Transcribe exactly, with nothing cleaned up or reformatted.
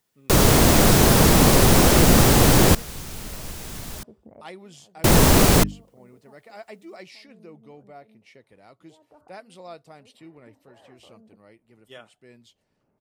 I was I was disappointed with the record. I, I do I should though go back and check it out because that happens a lot of times too when I first hear something, right? Give it a few yeah. spins.